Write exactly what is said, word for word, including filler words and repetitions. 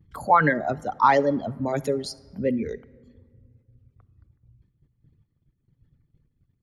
corner of the island of Martha's Vineyard.